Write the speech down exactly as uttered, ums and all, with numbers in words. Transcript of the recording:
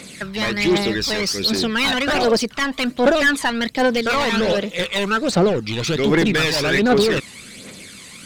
Avviene, ma è giusto che sia così. Insomma, io non ricordo così tanta importanza però, al mercato degli allenatori. È, è una cosa logica, cioè dovrebbe essere così.